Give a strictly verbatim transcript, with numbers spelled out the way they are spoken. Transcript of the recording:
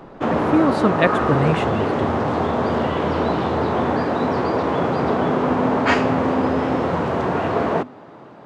I feel some explanation is due.